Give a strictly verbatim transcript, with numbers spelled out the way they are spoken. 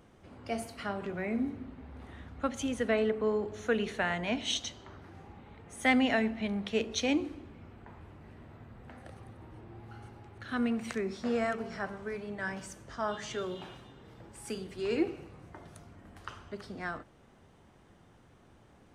Guest powder room. Property is available, fully furnished. Semi-open kitchen. Coming through here, we have a really nice partial sea view, looking out